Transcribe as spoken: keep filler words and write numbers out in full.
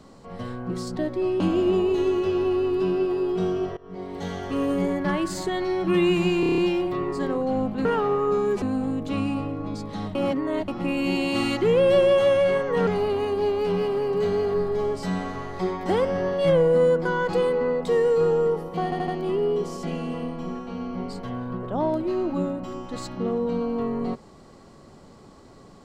You study in ice and greens and old blue rose jeans, in that kid in the race. Then you got into funny scenes, but all your work disclosed.